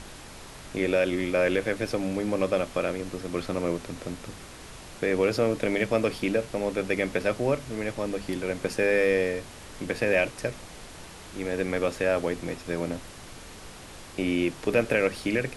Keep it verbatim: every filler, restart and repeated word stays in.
Y la, la del F F son muy monótonas para mí, entonces por eso no me gustan tanto. Eh, por eso terminé jugando Healer, como desde que empecé a jugar, terminé jugando Healer. Empecé de, empecé de Archer y me, me pasé a White Mage de buena. Y puta, entre los Healer